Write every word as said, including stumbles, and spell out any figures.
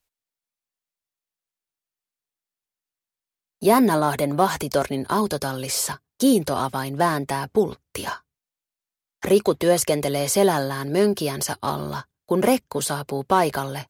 Jännälahden vahtitornin autotallissa kiintoavain vääntää pulttia. Riku työskentelee selällään mönkijänsä alla, kun rekku saapuu paikalle